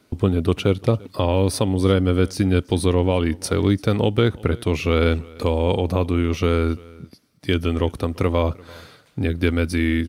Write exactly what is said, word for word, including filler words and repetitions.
úplne do čerta. A samozrejme vedci nepozorovali celý ten obeh, pretože to odhadujú, že jeden rok tam trvá niekde medzi